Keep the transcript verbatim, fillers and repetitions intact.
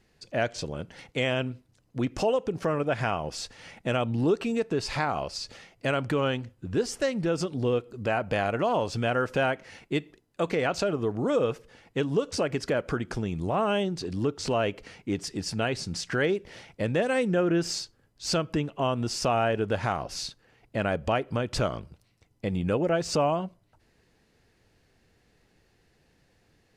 excellent. And we pull up in front of the house, and I'm looking at this house, and I'm going, this thing doesn't look that bad at all. As a matter of fact, it okay, outside of the roof, it looks like it's got pretty clean lines. It looks like it's it's nice and straight. And then I notice something on the side of the house, and I bite my tongue. And you know what I saw?